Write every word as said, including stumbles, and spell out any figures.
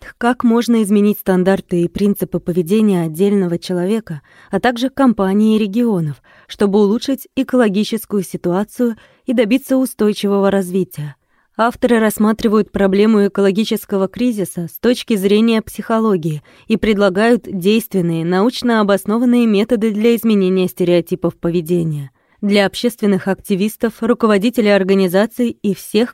Как можно изменить стандарты и принципы поведения отдельного человека, а также компаний и регионов, чтобы улучшить экологическую ситуацию и добиться устойчивого развития? Авторы рассматривают проблему экологического кризиса с точки зрения психологии и предлагают действенные, научно обоснованные методы для изменения стереотипов поведения. Для общественных активистов, руководителей организаций и всех,